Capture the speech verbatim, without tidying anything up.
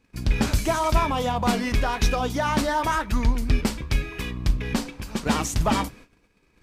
Голова моя болит так, что я не могу. Раз, два.